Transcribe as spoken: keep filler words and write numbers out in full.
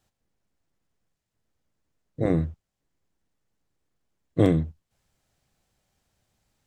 응, 응,